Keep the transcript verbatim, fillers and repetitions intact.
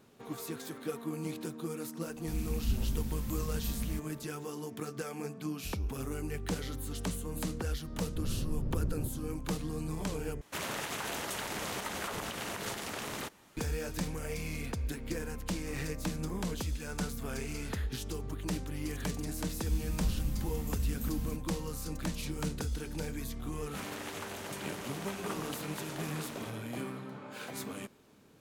У всех все как у них, такой расклад не нужен. Чтобы была счастливой, дьяволу продам и душу. Порой мне кажется, что солнце даже по душу. Потанцуем под луной. Горят и мои, так короткие эти ночи для нас двоих. И чтобы к ней приехать, мне совсем не нужен повод. Я грубым голосом кричу этот трек на весь город. Я грубым голосом тебе спою свою